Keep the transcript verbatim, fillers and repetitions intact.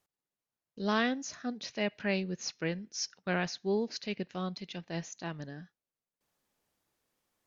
Lions hunt their prey with sprints, whereas wolves take advantage of their stamina.